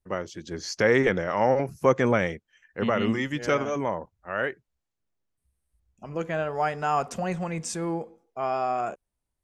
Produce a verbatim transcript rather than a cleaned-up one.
Everybody should just stay in their own fucking lane. Everybody mm-hmm. leave each yeah. other alone. All right. I'm looking at it right now. twenty twenty-two. Uh,